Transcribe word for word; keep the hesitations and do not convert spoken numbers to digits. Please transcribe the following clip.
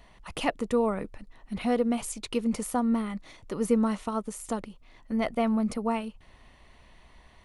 I kept the door open, and heard a message given to some man that was in my father's study, and that then went away.